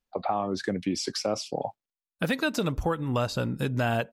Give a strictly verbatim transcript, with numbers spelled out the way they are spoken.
of how I was going to be successful. I think that's an important lesson in that